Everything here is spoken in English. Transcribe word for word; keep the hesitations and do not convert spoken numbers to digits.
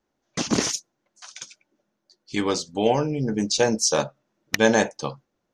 He was born in Vicenza, Veneto.